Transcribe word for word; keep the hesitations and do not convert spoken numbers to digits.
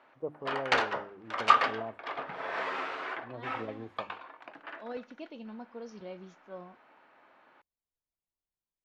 Esta fue la de Interestelar. No sé si la has Ah, visto. oye, fíjate que no me acuerdo si la he visto.